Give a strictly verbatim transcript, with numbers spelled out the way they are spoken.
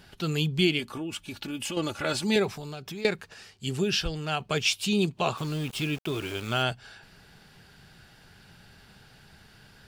берег русских традиционных размеров он отверг и вышел на почти непаханную территорию, на